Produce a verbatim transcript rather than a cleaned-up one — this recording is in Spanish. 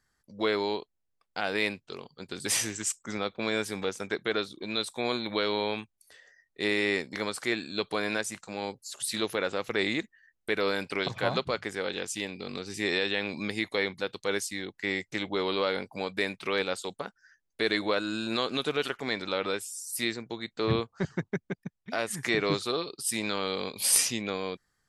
huevo adentro. Entonces es una combinación bastante, pero es- no es como el huevo, eh, digamos que lo ponen así como si lo fueras a freír, pero dentro del caldo Ajá. para que se vaya haciendo. No sé si allá en México hay un plato parecido que, que el huevo lo hagan como dentro de la sopa, pero igual no, no te lo recomiendo. La verdad, sí es un poquito asqueroso si no, si no.